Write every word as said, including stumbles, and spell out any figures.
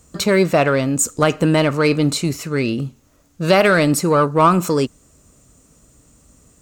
military veterans like the men of Raven two three, veterans who are wrongfully